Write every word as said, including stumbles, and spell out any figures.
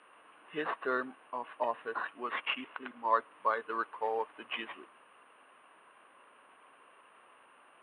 His term of office was chiefly marked by the recall of the Jesuit.